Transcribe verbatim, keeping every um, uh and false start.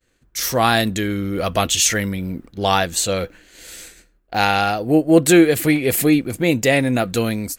try and do a bunch of streaming live. So uh, we'll we'll do if we if we if me and Dan end up doing